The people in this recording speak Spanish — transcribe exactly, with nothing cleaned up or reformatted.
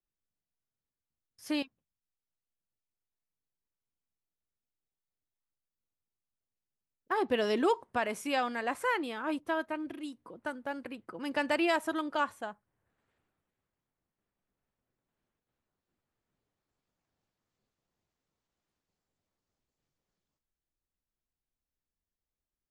Sí, ay, pero de look parecía una lasaña. Ay, estaba tan rico, tan, tan rico. Me encantaría hacerlo en casa.